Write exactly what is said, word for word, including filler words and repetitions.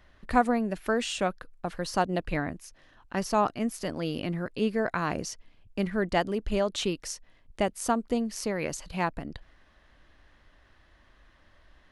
Recovering the first shock of her sudden appearance, I saw instantly in her eager eyes, in her deadly pale cheeks, that something serious had happened.